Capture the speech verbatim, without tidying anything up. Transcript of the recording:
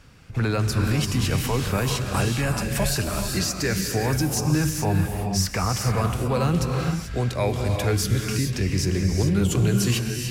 Und dann so richtig erfolgreich. Albert Vosseler ist der Vorsitzende vom Skatverband Oberland und auch in Tölz Mitglied der Geselligen Runde, so nennt sich